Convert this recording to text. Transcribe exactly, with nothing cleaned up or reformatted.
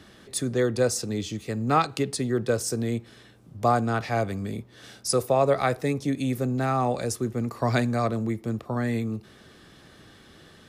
to their destinies. You cannot get to your destiny by not having me. So, Father, I thank you even now as we've been crying out and we've been praying